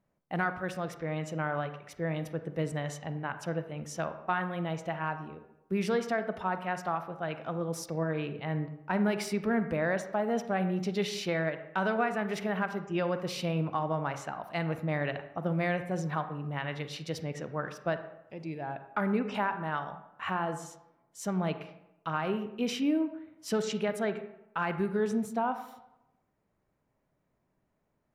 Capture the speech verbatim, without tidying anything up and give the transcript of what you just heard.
and our personal experience and our like experience with the business and that sort of thing. So finally, nice to have you. We usually start the podcast off with like a little story, and I'm like super embarrassed by this, but I need to just share it. Otherwise, I'm just going to have to deal with the shame all by myself and with Meredith. Although Meredith doesn't help me manage it. She just makes it worse. But I do that. Our new cat Mel has some like eye issue. So she gets like eye boogers and stuff.